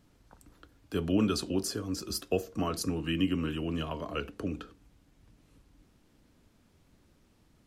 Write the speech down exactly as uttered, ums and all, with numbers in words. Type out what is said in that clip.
Der Boden des Ozeans ist oftmals nur wenige Millionen Jahre alt. Punkt.